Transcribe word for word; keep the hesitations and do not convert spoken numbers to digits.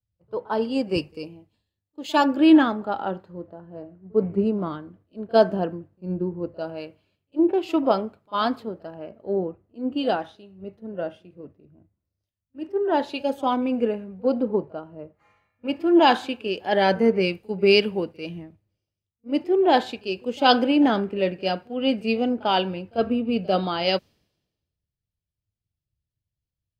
तो आइए देखते हैं। कुशाग्र नाम का अर्थ होता है बुद्धिमान। इनका धर्म हिंदू होता है। इनका शुभ अंक पाँच होता है और इनकी राशि मिथुन राशि होती है। मिथुन राशि का स्वामी ग्रह बुध होता है। मिथुन राशि के आराध्य देव कुबेर होते हैं। मिथुन राशि के कुशाग्र नाम की लड़कियां पूरे जीवन काल में कभी भी दमाया